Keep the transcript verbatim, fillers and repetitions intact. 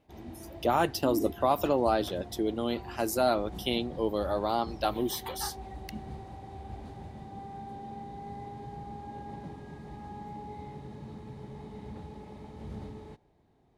God tells the prophet Elijah to anoint Hazael king over Aram Damascus.